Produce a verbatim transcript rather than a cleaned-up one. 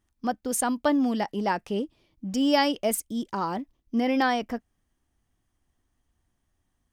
ಮತ್ತು ಸಂಪನ್ಮೂಲ ಇಲಾಖೆ ಡಿಐಎಸ್ಇಆರ್ ನಿರ್ಣಾಯಕ